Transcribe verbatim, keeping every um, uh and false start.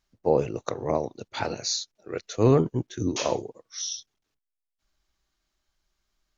The boy looked around the palace and returned in two hours.